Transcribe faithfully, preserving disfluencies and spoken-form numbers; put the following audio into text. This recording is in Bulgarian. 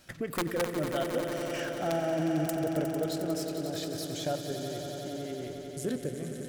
на конкретна дата, а, да препоръчате на всички наши слушатели и зрители